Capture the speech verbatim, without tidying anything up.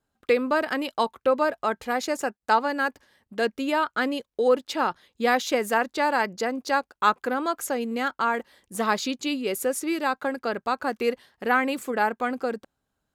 सप्टेंबर आनी ऑक्टोबर अठराशें सत्तावनांत दतिया आनी ओरछा ह्या शेजारच्या राज्यांच्या आक्रमक सैन्यां आड झांसीची येसस्वी राखण करपाखातीर राणी फुडारपण करता.